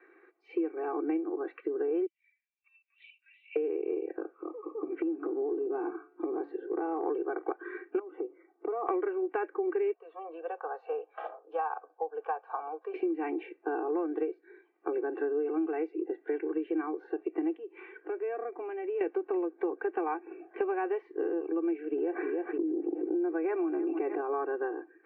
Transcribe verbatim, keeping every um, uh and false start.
si realment ho va escriure ell, eh, en fi, que algú li va, el va assessorar o li va arreglar, no ho sé. Però el resultat concret és un llibre que va ser ja publicat fa moltíssims anys a Londres, li van traduir a l'anglès i després l'original s'ha fet aquí. Però que jo recomanaria a tot el lector català que a vegades eh, la majoria naveguem una miqueta a l'hora de,